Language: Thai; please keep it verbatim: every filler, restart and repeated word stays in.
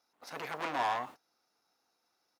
สวัสดีครับคุณหมอ